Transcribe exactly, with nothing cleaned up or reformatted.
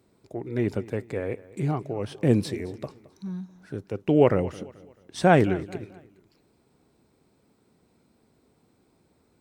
kun niitä tekee ihan kuin olisi ensi-ilta. Mm. Sitten tuoreus säilyykin.